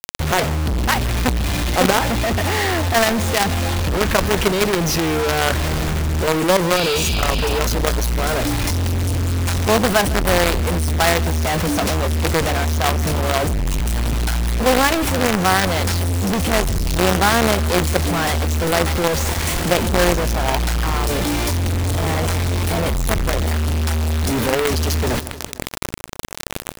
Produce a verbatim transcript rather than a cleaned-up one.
Hi. Hi. I'm not. And I'm Steph. We're a couple of Canadians who, uh, well, we love running, uh, but we also love this planet. Both of us are very inspired to stand for something that's bigger than ourselves in the world. We're running for the environment because the environment is the planet. It's the life force that carries us all. Um, and, and it's tough right now. We've always just been a